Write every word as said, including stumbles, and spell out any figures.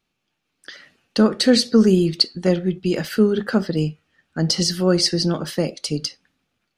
Doctors believed there would be a full recovery and his voice was not affected.